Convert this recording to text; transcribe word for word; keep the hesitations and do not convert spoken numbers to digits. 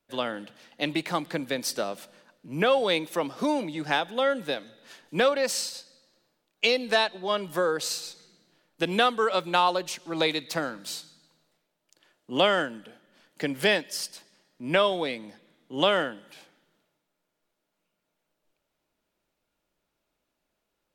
learned and become convinced of, knowing from whom you have learned them. Notice in that one verse the number of knowledge-related terms. Learned, convinced, knowing, learned.